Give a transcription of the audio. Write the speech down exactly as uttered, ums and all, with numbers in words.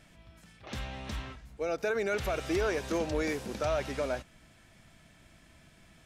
Bueno, terminó el partido y estuvo muy disputado aquí con la